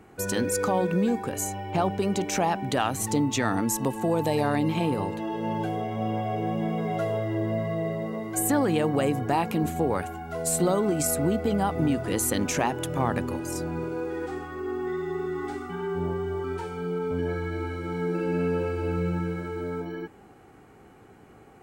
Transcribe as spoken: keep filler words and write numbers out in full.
substance called mucus, helping to trap dust and germs before they are inhaled. Cilia wave back and forth, slowly sweeping up mucus and trapped particles.